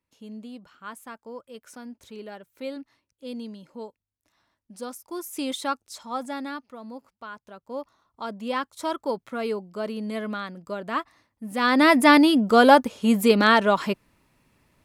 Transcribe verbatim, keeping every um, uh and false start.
हिन्दी भाषाको action thriller film enemy हो जसको शीर्षक छजना प्रमुख पात्रको अद्याक्षरको प्रयोग गरी निर्माण गर्दा जानाजानी गलत हिज्जेमा रहे।